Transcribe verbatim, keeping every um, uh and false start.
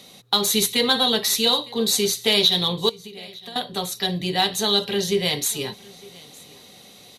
El sistema d'elecció consisteix en el vot directe dels candidats a la presidència.